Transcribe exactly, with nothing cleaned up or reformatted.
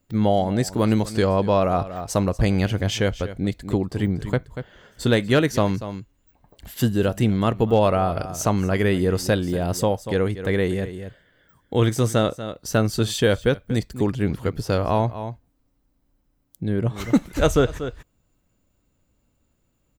manisk och nu måste jag bara samla pengar så jag kan köpa ett nytt coolt rymdskepp. Så lägger jag liksom fyra timmar på bara samla grejer och sälja saker och hitta grejer. Och liksom sen, sen så köper jag ett nytt coolt rymdskepp och säger ja, nu då. alltså